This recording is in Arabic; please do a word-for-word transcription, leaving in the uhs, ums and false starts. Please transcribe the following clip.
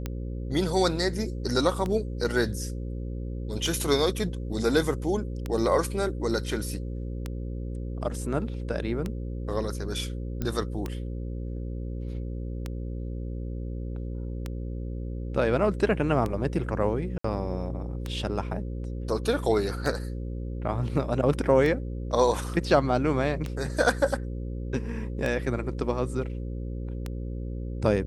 مين هو النادي اللي لقبه الريدز؟ مانشستر يونايتد ولا ليفربول ولا ارسنال ولا تشيلسي؟ ارسنال تقريبا. غلط يا باشا، ليفربول. طيب انا قلت لك ان معلوماتي الكرويه في الشلاحات. انت قلت لي قويه. انا قلت كرويه اه كنتش عن معلومه يعني. يا اخي ده انا كنت بهزر. طيب